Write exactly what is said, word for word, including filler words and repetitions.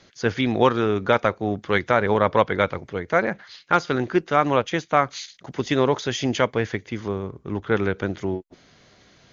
să fim ori gata cu proiectare, ori aproape gata cu proiectarea, astfel încât anul acesta, cu puțin noroc, să și înceapă efectiv lucrările pentru